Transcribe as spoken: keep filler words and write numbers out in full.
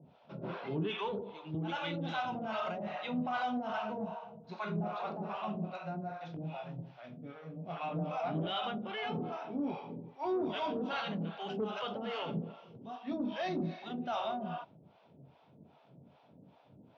Huli ko, yung huli Alam mo ko yung yung kasama mo na pre, yung palangunahan ko. So pag bukas mo ako, matandaan na kasi mo pare. Pero yung palangunahan. Laban pa rin. Oo. Oo. Ayun, saan? Natutod pa tayo. Yun, eh. Walang tawang.